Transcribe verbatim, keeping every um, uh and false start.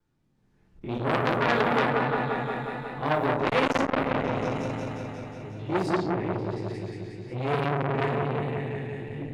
In all the days of Jesus' name. Amen.